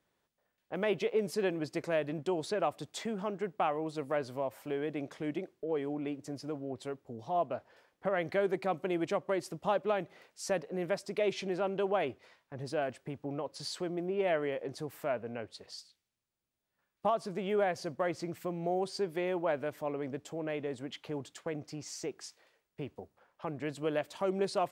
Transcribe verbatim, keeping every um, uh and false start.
A major incident was declared in Dorset after two hundred barrels of reservoir fluid, including oil, leaked into the water at Poole Harbour. Perenco, the company which operates the pipeline, said an investigation is underway and has urged people not to swim in the area until further notice. Parts of the U S are bracing for more severe weather following the tornadoes which killed twenty-six people. Hundreds were left homeless after